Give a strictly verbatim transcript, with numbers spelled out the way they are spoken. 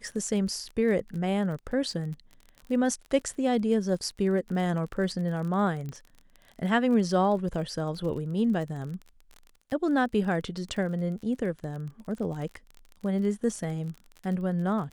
fix the same spirit, man, or person, we must fix the ideas of spirit, man, or person in our minds, and having resolved with ourselves what we mean by them, it will not be hard to determine in either of them, or the like, when it is the same, and when not.